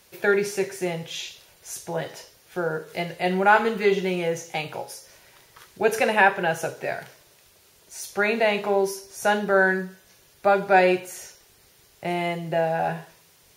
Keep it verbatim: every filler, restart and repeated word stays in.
thirty-six inch splint for, and, and what I'm envisioning is ankles. What's going to happen to us up there? Sprained ankles, sunburn, bug bites, and uh,